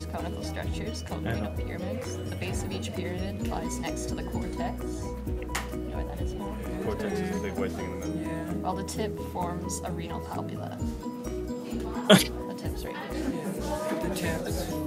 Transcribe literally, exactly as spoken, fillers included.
Conical structures called runic pyramids. The base of each pyramid lies next to the cortex. You know what that is called? Cortex is the big white thing in the middle. Yeah. While the tip forms a renal palpula. The tip's right here. The tips.